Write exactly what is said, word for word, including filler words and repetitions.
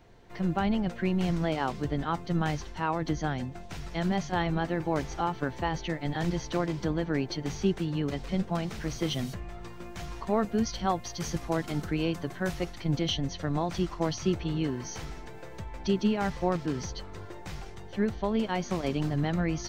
Combining a premium layout with an optimized power design, M S I motherboards offer faster and undistorted delivery to the C P U at pinpoint precision. Core Boost helps to support and create the perfect conditions for multi-core C P Us. D D R four Boost. Through fully isolating the memory